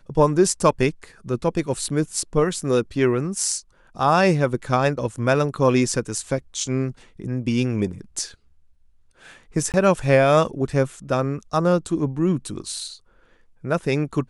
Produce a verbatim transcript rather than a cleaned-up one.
Upon this topic, the topic of Smith's personal appearance, I have a kind of melancholy satisfaction in being minute. His head of hair would have done honour to a Brutus. Nothing could